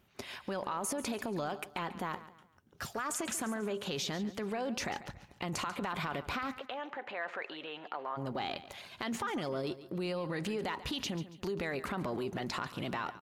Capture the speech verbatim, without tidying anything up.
We'll also take a look at that classic summer vacation, the road trip, and talk about how to pack and prepare for eating along the way. And finally, we'll review that peach and blueberry crumble we've been talking about.